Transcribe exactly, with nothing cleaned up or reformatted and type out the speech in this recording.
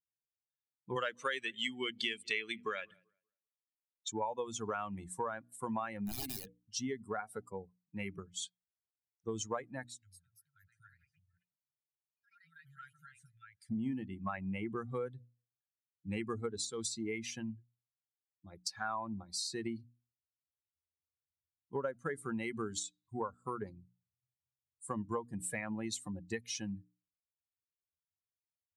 Lord, I pray that you would give daily bread to all those around me, for, I, for my immediate geographical neighbors, those right next door, my community, my neighborhood, neighborhood association, my town, my city. Lord, I pray for neighbors who are hurting from broken families, from addiction,